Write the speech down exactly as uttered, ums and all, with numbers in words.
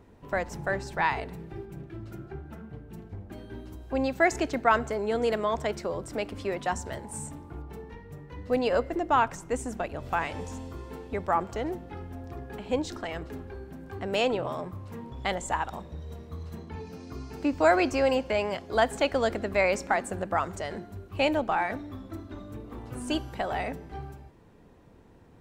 for its first ride. When you first get to Brompton, you'll need a multi-tool to make a few adjustments. When you open the box, this is what you'll find: your Brompton, a hinge clamp, a manual, and a saddle. Before we do anything, let's take a look at the various parts of the Brompton: handlebar, seat pillar,